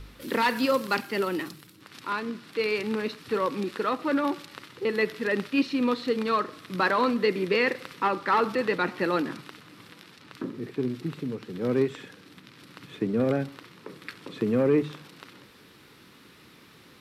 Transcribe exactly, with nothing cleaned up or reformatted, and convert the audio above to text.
Radio Barcelona. Ante nuestro micrófono, el excelentísimo señor Barón de Viver, alcalde de Barcelona. Excelentísimos señores, señora, señores,